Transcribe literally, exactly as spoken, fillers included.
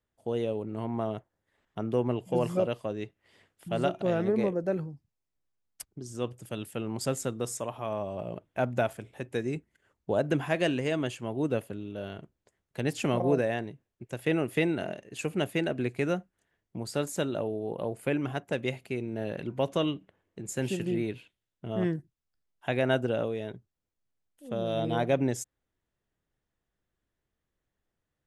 اخويا وان هم عندهم القوة بالظبط. الخارقة دي. فلا بالظبط، يعني ويعملوا ما جاي بدلهم. بالظبط. فال- فالمسلسل ده الصراحة أبدع في الحتة دي، وقدم حاجة اللي هي مش موجودة في ال كانتش موجودة. اه. يعني انت فين فين شفنا فين قبل كده مسلسل او او فيلم حتى بيحكي ان البطل انسان شرير. شرير؟ اه، امم. حاجة نادرة قوي يعني. فانا يعني عجبني